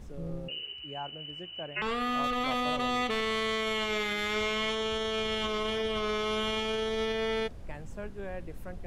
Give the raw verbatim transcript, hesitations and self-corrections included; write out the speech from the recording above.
ER में visit करें और कैंसर जो है डिफरेंट